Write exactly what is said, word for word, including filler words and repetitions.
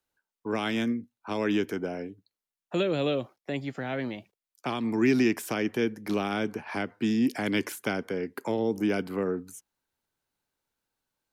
Ryan, how are you today? Hello, hello. Thank you for having me. I'm really excited, glad, happy, and ecstatic. All the adverbs.